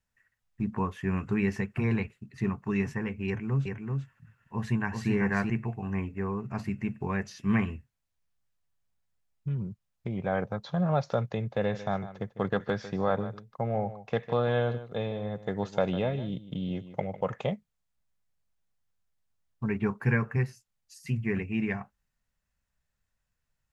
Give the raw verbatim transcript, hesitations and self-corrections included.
Tipo, si uno tuviese que elegir, si uno pudiese elegirlos, elegirlos, o si naciera tipo con ellos, así tipo X-Men. Mm, Y la verdad suena bastante interesante porque pues igual como qué poder eh, te gustaría y, y como por qué. Pero yo creo que es- si yo elegiría